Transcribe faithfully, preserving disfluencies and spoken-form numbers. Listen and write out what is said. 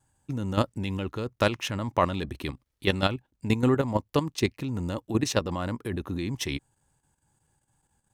നിന്ന് നിങ്ങൾക്ക് തൽക്ഷണം പണം ലഭിക്കും, എന്നാൽ നിങ്ങളുടെ മൊത്തം ചെക്കിൽ നിന്ന് ഒരു ശതമാനം എടുക്കുകയും ചെയ്യും.